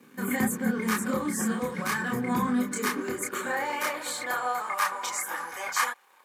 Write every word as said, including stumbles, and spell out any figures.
The fast feelings go slow. What I wanna do is crash, no. Just like that.